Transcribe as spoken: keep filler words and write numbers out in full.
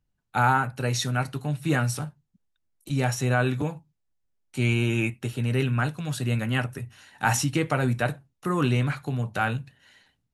a traicionar tu confianza y hacer algo que te genere el mal como sería engañarte. Así que para evitar problemas como tal,